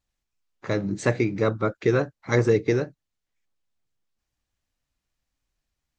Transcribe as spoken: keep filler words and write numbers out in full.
كان ساكن جنبك كده، حاجة زي كده.